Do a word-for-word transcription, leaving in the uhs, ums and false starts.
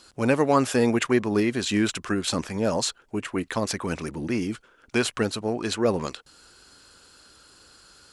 Whenever one thing which we believe is used to prove something else, which we consequently believe, this principle is relevant.